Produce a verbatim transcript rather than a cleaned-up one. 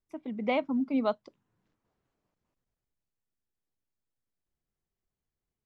في البداية فممكن يبطل.